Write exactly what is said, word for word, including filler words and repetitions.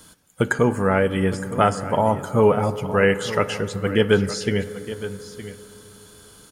A covariety is the class of all co-algebraic structures of a given sigma.